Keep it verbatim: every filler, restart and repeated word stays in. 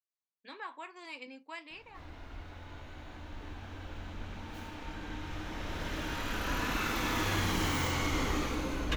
No me acuerdo de ni cuál era.